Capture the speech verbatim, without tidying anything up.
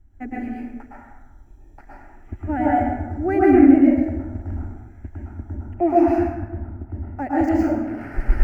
Happy. But wait a minute. Oh, I, I just.